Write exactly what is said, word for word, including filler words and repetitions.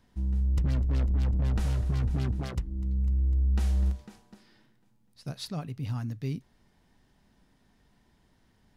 So that's slightly behind the beat.